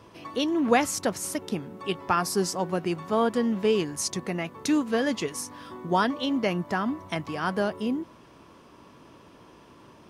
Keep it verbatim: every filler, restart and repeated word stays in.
In west of Sikkim, it passes over the verdant vales to connect two villages, one in Dengtam and the other in